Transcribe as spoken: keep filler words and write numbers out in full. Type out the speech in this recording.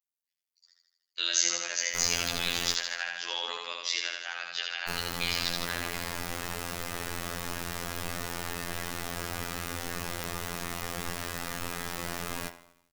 La seva presència als països catalans o Europa occidental en general és esporàdica.